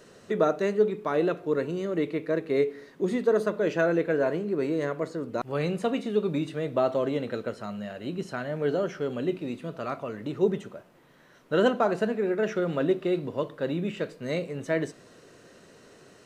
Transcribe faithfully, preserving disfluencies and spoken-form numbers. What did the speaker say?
बातें हैं जो कि पाइल अप हो रही हैं और एक एक करके उसी तरह सबका इशारा लेकर जा रही हैं कि भैया यहाँ पर सिर्फ दा वह इन सभी चीज़ों के बीच में एक बात और ये निकल कर सामने आ रही है कि सानिया मिर्ज़ा और शोएब मलिक के बीच में तलाक ऑलरेडी हो भी चुका है। दरअसल पाकिस्तानी क्रिकेटर शोएब मलिक के एक बहुत करीबी शख्स ने इनसाइड